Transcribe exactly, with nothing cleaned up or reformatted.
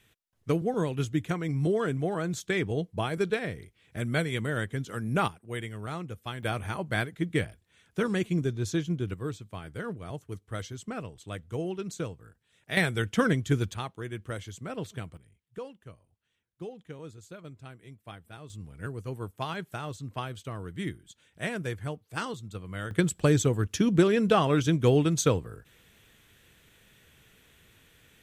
The world is becoming more and more unstable by the day, and many Americans are not waiting around to find out how bad it could get. They're making the decision to diversify their wealth with precious metals like gold and silver. And they're turning to the top-rated precious metals company, Goldco. Goldco is a seven-time Inc five thousand winner with over five thousand five-star reviews, and they've helped thousands of Americans place over two billion dollars in gold and silver.